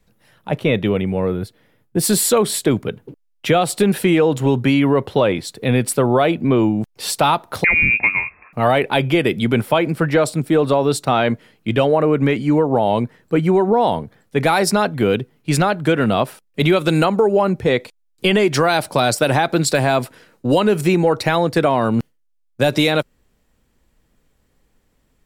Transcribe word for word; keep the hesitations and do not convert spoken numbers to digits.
I can't do any more of this. This is so stupid. Justin Fields will be replaced, and it's the right move. Stop cl- All right, I get it. You've been fighting for Justin Fields all this time. You don't want to admit you were wrong, but you were wrong. The guy's not good. He's not good enough. And you have the number one pick in a draft class that happens to have one of the more talented arms that the N F L